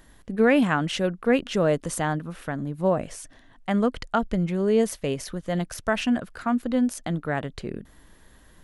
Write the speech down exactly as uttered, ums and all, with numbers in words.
The greyhound showed great joy at the sound of a friendly voice, and looked up in Julia's face with an expression of confidence and gratitude.